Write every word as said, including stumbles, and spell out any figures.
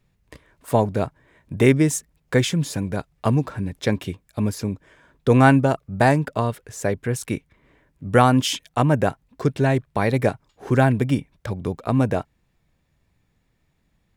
ꯐꯥꯎꯗ ꯗꯦꯕꯤꯁ ꯀꯩꯁꯨꯝꯁꯪꯗ ꯑꯃꯨꯛ ꯍꯟꯅ ꯆꯪꯈꯤ ꯑꯃꯁꯨꯡ ꯇꯣꯉꯥꯟꯕ ꯕꯦꯡꯛ ꯑꯣꯐ ꯁꯥꯏꯄ꯭ꯔꯁꯀꯤ ꯕ꯭ꯔꯥꯟꯆ ꯑꯃꯗ ꯈꯨꯠꯂꯥꯏ ꯄꯥꯏꯔꯒ ꯍꯨꯔꯥꯟꯕꯒꯤ ꯊꯧꯗꯣꯛ ꯑꯃꯗ